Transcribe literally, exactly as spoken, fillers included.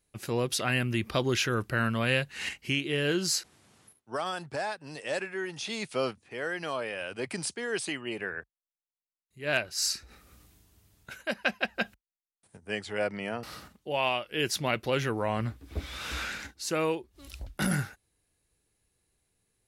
Phillips. I am the publisher of Paranoia. He is Ron Patton, editor-in-chief of Paranoia, the conspiracy reader. Yes. Thanks for having me on. Well, it's my pleasure, Ron. So,